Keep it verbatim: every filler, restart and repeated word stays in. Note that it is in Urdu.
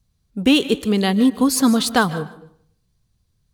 بے اطمینانی کو سمجھتا ہوں۔